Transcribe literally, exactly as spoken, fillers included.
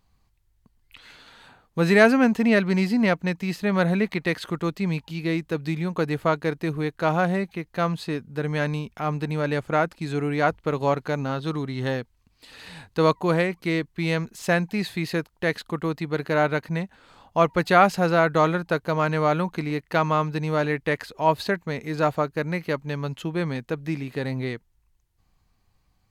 وزیراعظم Anthony Albanese نے اپنے تیسرے مرحلے کی ٹیکس کٹوتی میں کی گئی تبدیلیوں کا دفاع کرتے ہوئے کہا ہے کہ کم سے درمیانی آمدنی والے افراد کی ضروریات پر غور کرنا ضروری ہے۔ توقع ہے کہ پی ایم سینتیس فیصد ٹیکس کٹوتی برقرار رکھنے اور پچاس ہزار ڈالر تک کمانے والوں کے لیے کم آمدنی والے ٹیکس آف سیٹ میں اضافہ کرنے کے اپنے منصوبے میں تبدیلی کریں گے۔